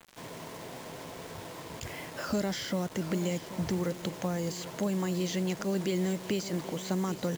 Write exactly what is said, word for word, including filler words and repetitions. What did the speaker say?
хорошо а ты блядь дура тупая спой моей жене колыбельную песенку сама только